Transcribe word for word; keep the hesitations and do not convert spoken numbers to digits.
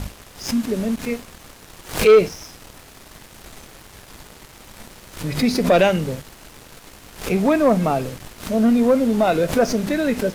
simplemente es. Me estoy separando. ¿Es bueno o es malo? No, no es ni bueno ni malo. ¿Es placentero o